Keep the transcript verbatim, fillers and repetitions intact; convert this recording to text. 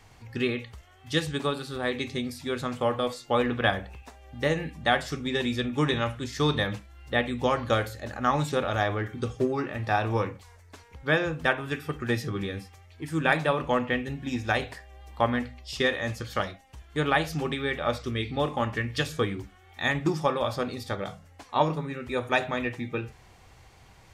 great just because the society thinks you're some sort of spoiled brat, then that should be the reason good enough to show them that you got guts and announce your arrival to the whole entire world. Well, that was it for today, civilians. If you liked our content, then please like, comment, share and subscribe. Your likes motivate us to make more content just for you. And do follow us on Instagram, our community of like-minded people